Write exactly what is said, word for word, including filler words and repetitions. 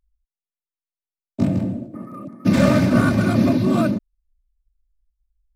Килограмм на попот!